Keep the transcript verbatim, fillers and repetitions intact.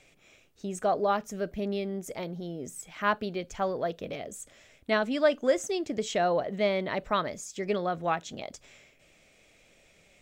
He's got lots of opinions and he's happy to tell it like it is. Now, if you like listening to the show, then I promise you're going to love watching it.